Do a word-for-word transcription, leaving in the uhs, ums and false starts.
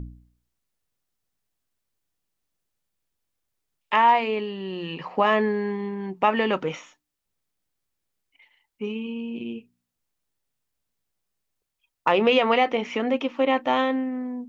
Ah, el Juan Pablo López. Sí. A mí me llamó la atención de que fuera tan